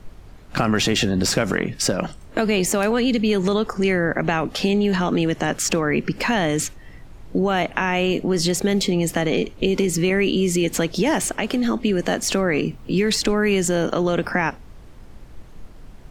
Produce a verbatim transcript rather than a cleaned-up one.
conversation and discovery. So okay, so I want you to be a little clearer about, can you help me with that story? Because what I was just mentioning is that it, it is very easy. It's like, yes, I can help you with that story. Your story is a, a load of crap.